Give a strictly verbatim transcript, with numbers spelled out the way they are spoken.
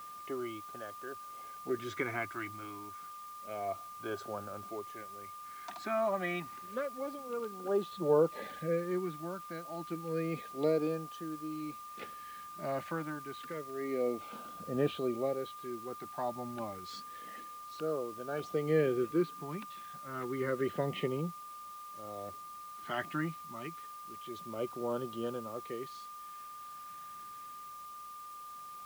three connector. We're just going to have to remove uh, this one, unfortunately. So, I mean, that wasn't really wasted work. It was work that ultimately led into the uh, further discovery of, initially led us to what the problem was. So, the nice thing is, at this point, uh, we have a functioning uh, factory mic, which is mic one again in our case.